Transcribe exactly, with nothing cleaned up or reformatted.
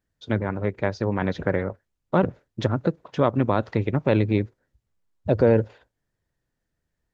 उसने ध्यान रखा कि कैसे वो मैनेज करेगा। और जहाँ तक जो आपने बात कही ना पहले की, अगर